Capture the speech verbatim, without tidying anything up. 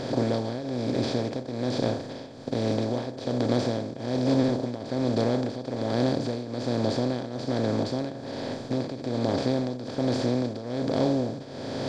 ولو هل الشركات الناشئة لواحد شاب مثلا هل دي لازم يكون معفية من الضرايب لفترة معينة زي مثلا المصانع؟ أنا أسمع إن المصانع ممكن تبقى معفية لمدة خمس سنين من الضرايب، أو